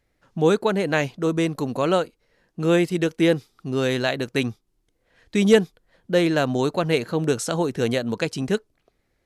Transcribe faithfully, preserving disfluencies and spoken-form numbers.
Mối quan hệ này đôi bên cùng có lợi, người thì được tiền, người lại được tình. Tuy nhiên, đây là mối quan hệ không được xã hội thừa nhận một cách chính thức.